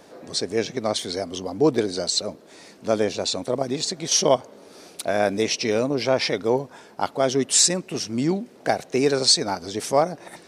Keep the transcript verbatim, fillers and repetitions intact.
Você veja que nós fizemos uma modernização da legislação trabalhista que só eh, neste ano já chegou a quase oitocentos mil carteiras assinadas, de fora